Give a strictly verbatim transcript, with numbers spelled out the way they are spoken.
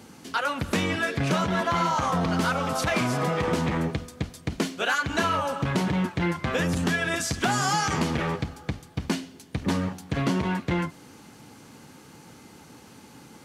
I don't feel it coming on, I don't taste it, but I know it's really strong.